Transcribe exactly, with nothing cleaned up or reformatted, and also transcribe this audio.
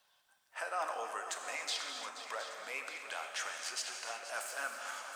Head on over to mainstream with brett maybe dot transistor dot f m